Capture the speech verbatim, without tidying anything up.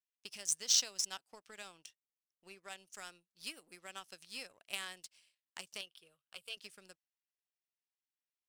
because this show is not corporate owned. We run from you. We run off of you. And I thank you. I thank you from the